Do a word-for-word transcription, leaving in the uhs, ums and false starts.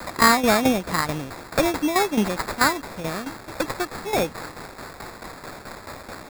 iLearning Academy. It is more than just childcare. It's for kids.